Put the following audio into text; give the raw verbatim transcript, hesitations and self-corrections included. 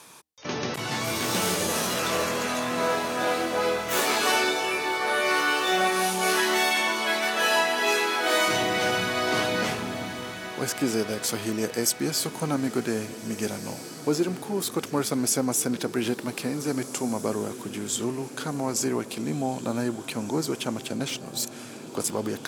Wasikiza idhaa ya Kiswahili ya S B S. Uko na Migode Migerano. Waziri Mkuu Scott Morrison amesema Senator Bridget McKenzie ametuma barua ya kujiuzulu kama waziri wa kilimo na naibu kiongozi wa chama cha Nationals kwa sababu ya